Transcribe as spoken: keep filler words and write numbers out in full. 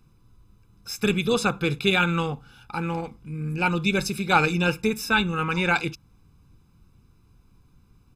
strepitosa perché hanno, hanno, l'hanno diversificata in altezza in una maniera eccezionale.